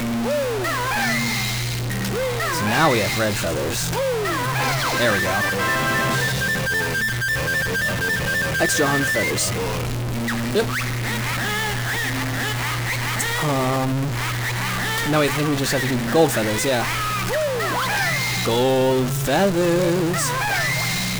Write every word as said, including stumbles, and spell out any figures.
So now we have red feathers. There we go. Extra one hundred feathers. Yep. Um. No, wait, I think we just have to do gold feathers, yeah. Gold feathers.